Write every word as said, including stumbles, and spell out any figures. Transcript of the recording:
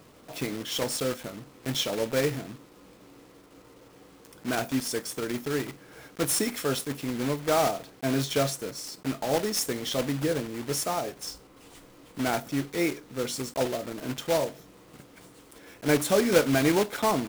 kings shall serve him, and shall obey him. Matthew six thirty-three. But seek first the kingdom of God, and his justice, and all these things shall be given you besides. Matthew eight, verses eleven and twelve. And I tell you that many will come